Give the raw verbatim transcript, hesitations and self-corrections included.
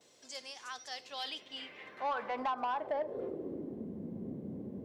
जने आकर ट्रॉली की और डंडा मारकर